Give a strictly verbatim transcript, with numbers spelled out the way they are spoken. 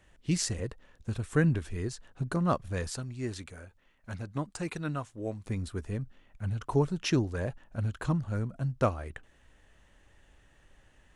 He said that a friend of his had gone up there some years ago and had not taken enough warm things with him and had caught a chill there and had come home and died.